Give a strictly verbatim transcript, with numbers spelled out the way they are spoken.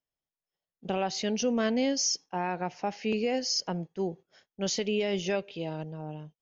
Relacions humanes a agafar figues amb tu, no seria jo qui anara.